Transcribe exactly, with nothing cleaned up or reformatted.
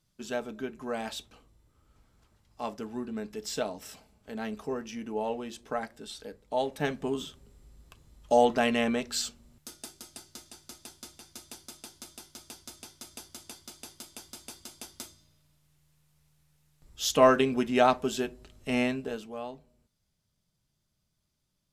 is have a good grasp of the rudiment itself. And I encourage you to always practice at all tempos, all dynamics. Starting with the opposite hand as well.